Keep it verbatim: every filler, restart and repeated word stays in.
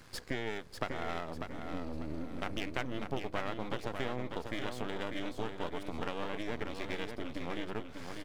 Es que para, para ambientarme un poco para la conversación, cogí la soledad de un cuerpo acostumbrado a la herida, que ni siquiera este último libro,